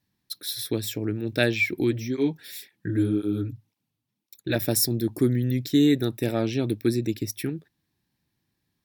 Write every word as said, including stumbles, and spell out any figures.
que ce soit sur le montage audio, le, la façon de communiquer, d'interagir, de poser des questions.